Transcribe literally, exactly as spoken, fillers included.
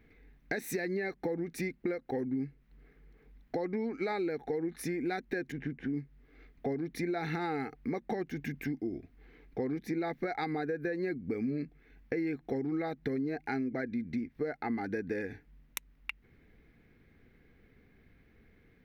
Esia nye kɔɖuti kple kɔɖu. Kɔɖu la le kɔɖuti la te tututu. Kɔɖuti la hã mekɔ tututu o. Kɔɖuti la ƒe amadede nye gbemu eye kɔɖu la tɔ nye aŋgbaɖiɖi ƒe amadede.